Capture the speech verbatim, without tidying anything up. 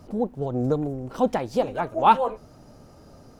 พูดวนมึงเข้าใจเหี้ยอะไรยากวะ